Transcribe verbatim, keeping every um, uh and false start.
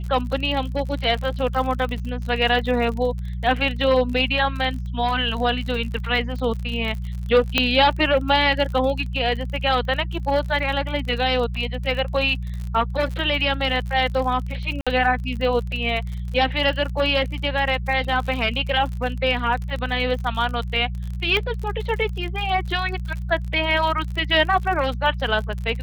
Company हमको कुछ ऐसा छोटा-मोटा बिज़नेस वगैरह जो है वो या फिर जो मीडियम एंड स्मॉल वाली जो एंटरप्राइज़ेज़ होती हैं, जो कि या फिर मैं अगर कहूँ कि क्या जैसे क्या होता है ना कि बहुत सारी अलग-अलग जगहें होती हैं, जैसे अगर कोई अ, कोस्टल एरिया में रहता है तो वहाँ फिशिंग वगैरह चीज़ें होती हैं, या फिर अगर कोई ऐसी जगह रहता है जहाँ पे हैंडीक्राफ्ट बनते हैं, हाथ से बनाए हुए सामान होते हैं, तो ये सब छोटी-छोटी चीज़ें हैं जो ये कर सकते हैं और उससे जो है ना अपना रोज़गार चला सकते हैं।